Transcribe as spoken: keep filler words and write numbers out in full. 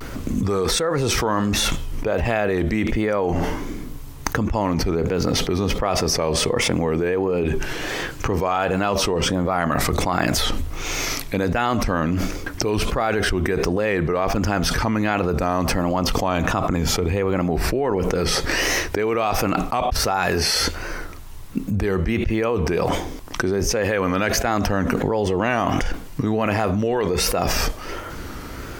the services firms that had a B P O component to their business, business process outsourcing, where they would provide an outsourcing environment for clients. In a downturn, those projects would get delayed, but oftentimes coming out of the downturn, once client companies said, hey, we're going to move forward with this, they would often upsize their B P O deal, because they'd say, hey, when the next downturn rolls around, we want to have more of this stuff.